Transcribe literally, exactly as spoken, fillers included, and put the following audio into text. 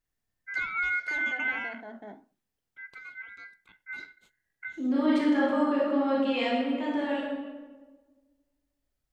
No, yo tampoco, es como que a mí me encanta verlo.